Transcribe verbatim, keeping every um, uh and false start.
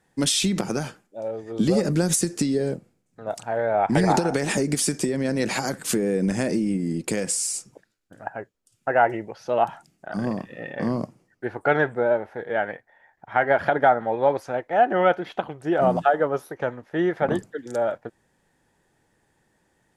مشيه بعدها. آه، ليه بالظبط. قبلها بست ايام؟ لا، حاجة مين حاجة مدرب ع- هيلحق يجي في ست ايام يعني يلحقك في نهائي كاس؟ حاجة حاجة عجيبة الصراحة يعني. اه اه بيفكرني ب في- يعني حاجة خارجة عن الموضوع، بس هيك يعني هو مش تاخد دقيقة ولا اه حاجة، بس كان في اه فريق في ال- في